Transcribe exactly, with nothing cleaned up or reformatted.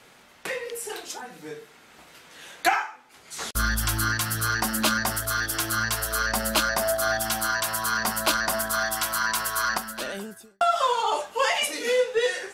seventy-five bit. Go!